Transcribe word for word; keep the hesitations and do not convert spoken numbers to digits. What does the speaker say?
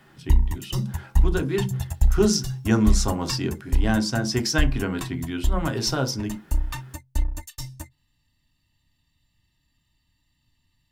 gidiyorsun. Bu da bir hız yanılsaması yapıyor. Yani sen seksen kilometre gidiyorsun ama esasında